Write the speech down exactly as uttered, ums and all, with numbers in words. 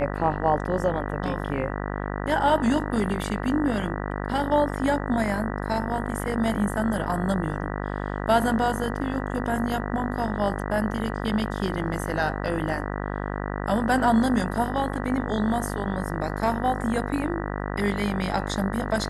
E, kahvaltı o zaman tabii Of. ki. Ya abi yok böyle bir şey bilmiyorum. Kahvaltı yapmayan, kahvaltıyı sevmeyen insanları anlamıyorum. Bazen bazıları diyor yok yok ben yapmam kahvaltı. Ben direkt yemek yerim mesela öğlen. Ama ben anlamıyorum. Kahvaltı benim olmazsa olmazım. Bak kahvaltı yapayım. Öğle yemeği, akşam bir başka